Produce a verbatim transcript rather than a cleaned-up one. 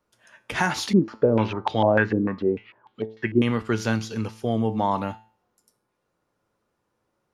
Casting spells requires energy, which the game represents in the form of mana.